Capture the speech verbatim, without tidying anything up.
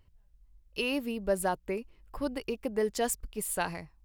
ਇਹ ਵੀ ਬਜ਼ਾਤੇ ਖੁਦ ਇਕ ਦਿਲਚਸਪ ਕਿੱਸਾ ਹੈ.